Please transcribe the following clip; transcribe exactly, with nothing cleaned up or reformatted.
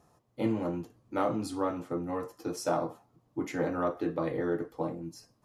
Inland, mountains run from north to south, which are interrupted by arid plains.